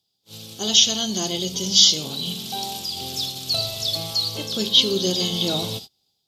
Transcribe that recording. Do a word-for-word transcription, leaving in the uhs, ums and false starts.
a lasciare andare le tensioni e poi chiudere gli occhi